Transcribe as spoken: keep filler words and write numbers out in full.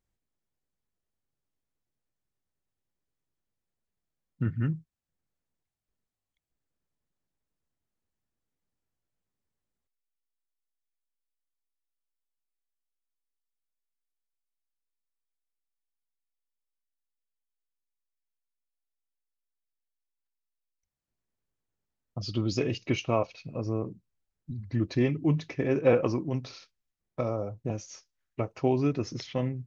Mhm. Also du bist ja echt gestraft. Also Gluten und Käse, äh, also und äh, wie heißt's? Laktose, das ist schon